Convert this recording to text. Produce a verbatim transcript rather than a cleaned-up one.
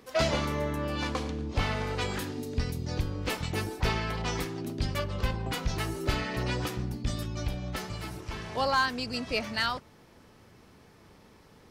Olá, amigo internauta.